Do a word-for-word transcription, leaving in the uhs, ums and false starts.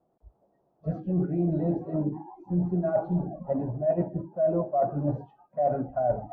Justin Green lives in Cincinnati and is married to fellow cartoonist Carol Tyrell.